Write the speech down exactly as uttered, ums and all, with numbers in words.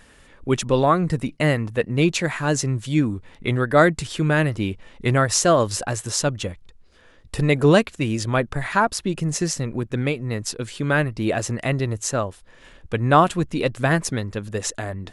which belong to the end that nature has in view in regard to humanity in ourselves as the subject. To neglect these might perhaps be consistent with the maintenance of humanity as an end in itself, but not with the advancement of this end.